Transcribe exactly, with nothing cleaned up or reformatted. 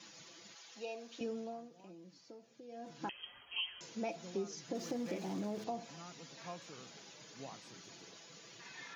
Yen Pyeongong and Sophia have met this person that I know of. Not what the culture wants her to do.